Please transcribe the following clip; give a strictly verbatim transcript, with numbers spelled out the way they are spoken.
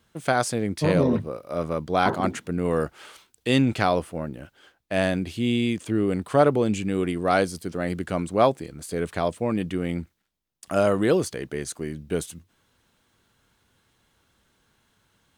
a fascinating tale of a, of a black entrepreneur in California. And he, through incredible ingenuity, rises through the ranks. He becomes wealthy in the state of California doing uh, real estate, basically. Just